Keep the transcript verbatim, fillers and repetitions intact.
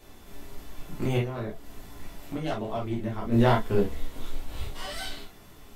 นี่เท่าไหร่ไม่อยากลงอาบิดนะครับมันยากเกิน